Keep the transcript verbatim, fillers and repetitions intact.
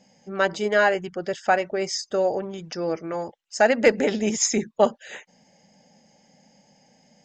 Immaginare di poter fare questo ogni giorno sarebbe bellissimo.